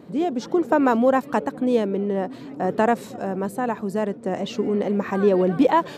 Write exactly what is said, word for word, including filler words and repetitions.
دي بشكون فما مرافقة تقنية من طرف مصالح وزارة الشؤون المحلية والبيئة.